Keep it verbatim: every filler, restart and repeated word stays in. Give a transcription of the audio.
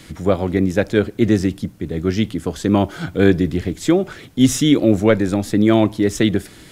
pouvoir organisateur et des équipes pédagogiques et forcément euh, des directions. Ici, on voit des enseignants qui essayent de